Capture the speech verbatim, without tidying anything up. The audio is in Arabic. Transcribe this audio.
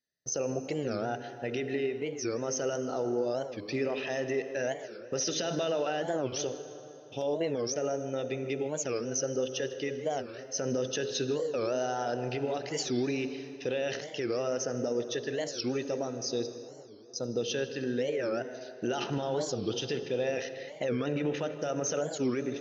مثلا ممكن آه، اجيب لي بيتزا مثلا او آه، فطيره حادق آه، بس ساعات بقى لو قاعد انا وصحابي مثلا بنجيبوا مثلا سندوتشات كبده، سندوتشات صدوق، آه، نجيبوا اكل سوري، فراخ كده، سندوتشات اللي هي السوري طبعا، س- سندوتشات اللي هي اللحمه والسندوتشات الفراخ، اما نجيبوا فته مثلا سوري